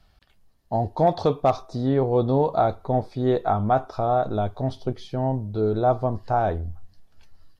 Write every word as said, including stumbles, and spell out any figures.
En contrepartie, Renault a confié à Matra la construction de l'Avantime.